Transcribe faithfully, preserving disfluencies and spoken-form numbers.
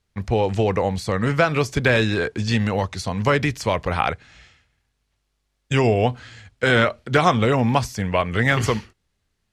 på vård och omsorg. Nu vänder oss till dig, Jimmy Åkesson. Vad är ditt svar på det här? Jo, eh, det handlar ju om massinvandringen som